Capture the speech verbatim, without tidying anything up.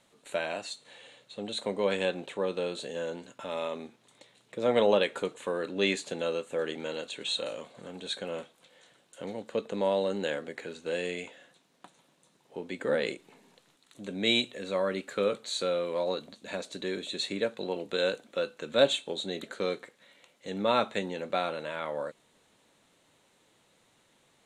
fast. So I'm just going to go ahead and throw those in um, because I'm going to let it cook for at least another thirty minutes or so. And I'm just going to I'm going to put them all in there because they will be great. The meat is already cooked, so all it has to do is just heat up a little bit, but the vegetables need to cook, in my opinion, about an hour.